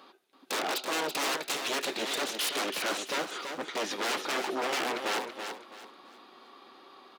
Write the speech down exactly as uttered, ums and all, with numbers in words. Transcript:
Fast dort aktivierte die Fessensteinfeste und ließ Wolfgang ohne ein Wort.